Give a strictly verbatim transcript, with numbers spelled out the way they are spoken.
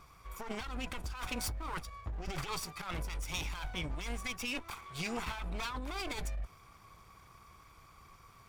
for another week of Talking Sports with a dose of common sense. Hey, happy Wednesday to you. You have now made it